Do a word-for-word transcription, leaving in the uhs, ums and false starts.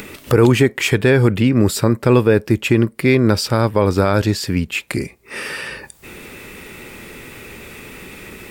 Proužek šedého dýmu santalové tyčinky nasával záři svíčky.